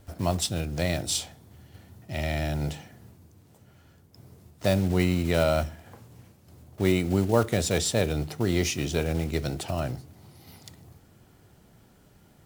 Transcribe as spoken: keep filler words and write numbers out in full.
months in advance. And then we, uh, we, we work, as I said, in three issues at any given time.